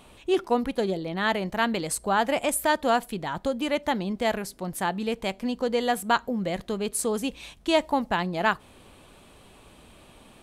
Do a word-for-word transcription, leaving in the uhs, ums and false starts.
Il compito di allenare entrambe le squadre è stato affidato direttamente al responsabile tecnico della S B A Umberto Vezzosi, che accompagnerà